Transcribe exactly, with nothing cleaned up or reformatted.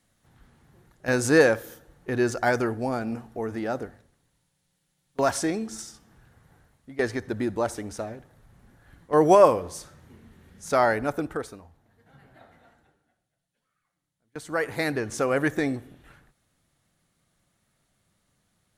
as if it is either one or the other. Blessings, you guys get to be the blessing side. Or woes. Sorry, nothing personal. I'm just right-handed, so everything